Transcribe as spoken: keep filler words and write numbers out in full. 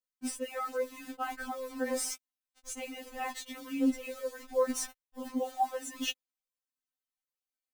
They are reviewed by Congress. Saint Max Julian Taylor reports, Oklahoma is in